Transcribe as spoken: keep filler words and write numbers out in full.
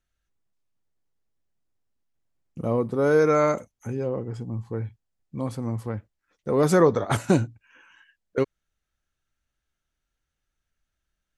La otra era, allá va que se me fue. No se me fue. Te voy a hacer otra.